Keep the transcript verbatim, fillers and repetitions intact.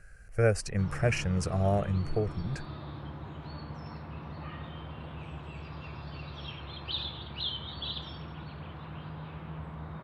First impressions are important.